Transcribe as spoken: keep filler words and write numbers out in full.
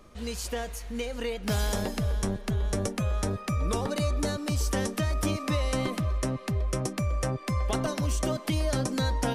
Nicht dat не вредно, но вредно мечтать о тебе, потому что ты одна.